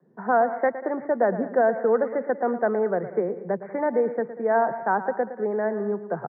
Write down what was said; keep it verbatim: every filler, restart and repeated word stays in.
षट्त्रिंशदधिक षोडशशतं तमे वर्षे दक्षिणदेशस्य शासकत्वेन नियुक्तः।